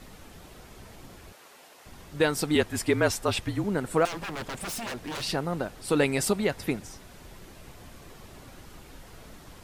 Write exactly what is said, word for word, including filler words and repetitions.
Den sovjetiske mästarspionen får aldrig något officiellt erkännande så länge Sovjet finns.